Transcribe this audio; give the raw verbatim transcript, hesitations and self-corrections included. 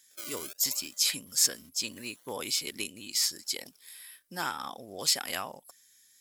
有自己亲身经历过一些灵异事件，那我想要